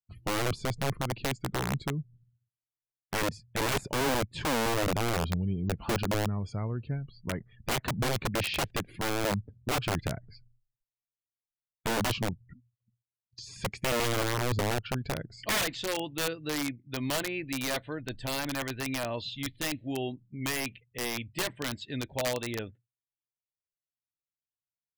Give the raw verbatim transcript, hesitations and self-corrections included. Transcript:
farm system for the kids to go into. And, it's, and that's only two million dollars and when you make one hundred million dollars salary caps. Like, that could, money could be shifted from luxury tax. An additional sixty million dollars in luxury tax. All right, so the, the, the money, the effort, the time, and everything else, you think will make a difference in the quality of